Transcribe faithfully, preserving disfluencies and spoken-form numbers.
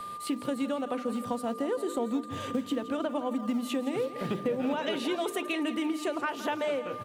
Si le président n'a pas choisi France Inter, c'est sans doute qu'il a peur d'avoir envie de démissionner. Et au moins, Régine, on sait qu'elle ne démissionnera jamais.